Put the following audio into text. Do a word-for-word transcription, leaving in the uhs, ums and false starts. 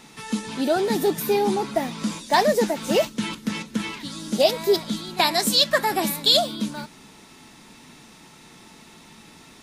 いろんな属性を持った彼女たち。元気、楽しいことが好き。